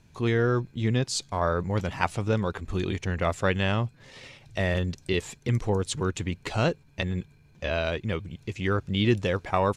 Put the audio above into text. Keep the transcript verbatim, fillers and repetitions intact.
nuclear units are, more than half of them are completely turned off right now. And if imports were to be cut and, uh, you know, if Europe needed their power